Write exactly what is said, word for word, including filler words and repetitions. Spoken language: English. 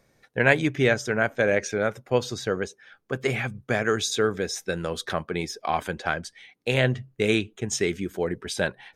They're not U P S, they're not FedEx, they're not the Postal Service, but they have better service than those companies oftentimes, and they can save you forty percent.